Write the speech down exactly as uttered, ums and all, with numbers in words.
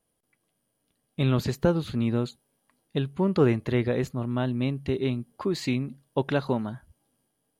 En los Estados Unidos, el punto de entrega es normalmente en Cushing, Oklahoma.